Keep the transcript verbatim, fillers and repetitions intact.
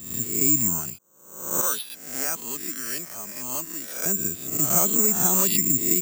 Save you money. First, you have to look at your income and monthly expenses and calculate how much you can save.